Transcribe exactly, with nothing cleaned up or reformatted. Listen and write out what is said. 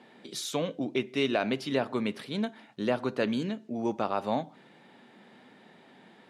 sont ou étaient la méthylergométrine, l'ergotamine ou auparavant